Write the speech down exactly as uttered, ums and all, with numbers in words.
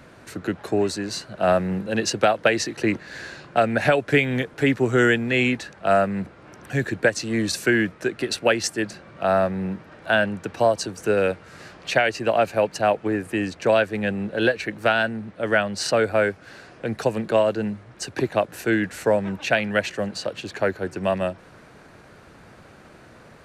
for good causes, um, and it's about basically um, helping people who are in need, um, who could better use food that gets wasted. Um, and the part of the charity that I've helped out with is driving an electric van around Soho and Covent Garden to pick up food from chain restaurants such as Coco de Mama.